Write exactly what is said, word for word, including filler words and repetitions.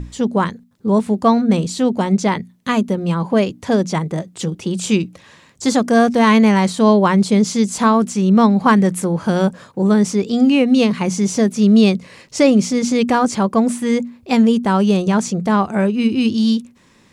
术馆罗浮宫美术馆展《爱的描绘》特展的主题曲。这首歌对艾内来说完全是超级梦幻的组合，无论是音乐面还是设计面，摄影师是高桥公司， M V 导演邀请到儿玉玉一，